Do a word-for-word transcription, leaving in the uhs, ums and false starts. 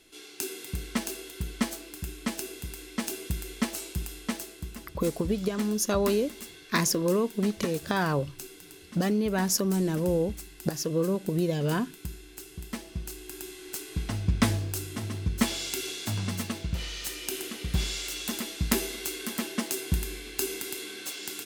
kwe kubijja mu nsawo ye asobole okubiteeka awo banne basoma nabo basobole okubiraba.